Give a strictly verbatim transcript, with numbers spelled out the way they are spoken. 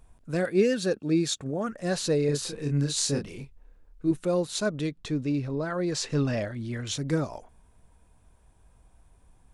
There is at least one essayist in this city who fell subject to the hilarious Hilaire years ago.